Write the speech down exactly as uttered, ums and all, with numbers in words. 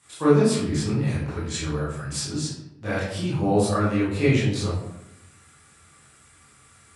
For this reason, and please your references, that keyholes are the occasions of